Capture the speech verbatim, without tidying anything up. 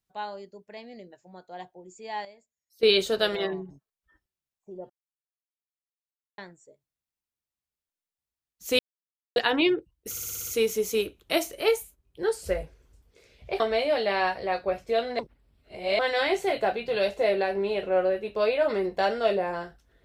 pago YouTube Premium y me fumo todas las publicidades. Sí, yo también. Pero si lo chance. Sí, a mí, sí, sí, sí. Es, es, no sé. Es como medio la, la cuestión de... Eh, bueno, es el capítulo este de Black Mirror, de tipo ir aumentando la,